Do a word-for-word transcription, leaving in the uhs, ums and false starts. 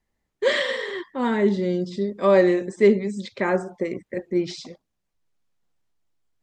Ai, gente, olha, serviço de casa te- é triste.